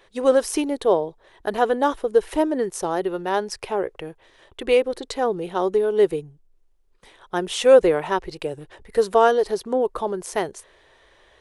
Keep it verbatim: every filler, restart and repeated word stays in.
You will have seen it all, and have enough of the feminine side of a man's character to be able to tell me how they are living. I'm sure they are happy together, because Violet has more common sense